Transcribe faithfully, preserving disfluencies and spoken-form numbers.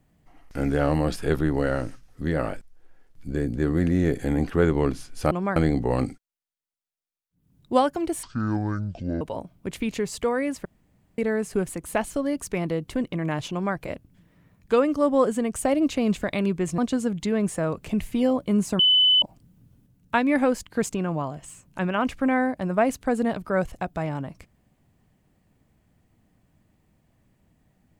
and they're almost everywhere we are at. They, they're really an incredible sounding board. Welcome to Scaling Global, which features stories from leaders who have successfully expanded to an international market. Going global is an exciting change for any business. Challenges of doing so can feel insurmountable. I'm your host, Christina Wallace. I'm an entrepreneur and the Vice President of Growth at Bionic.